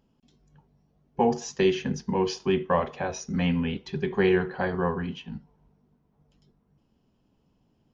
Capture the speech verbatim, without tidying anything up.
Both stations mostly broadcast mainly to the Greater Cairo region.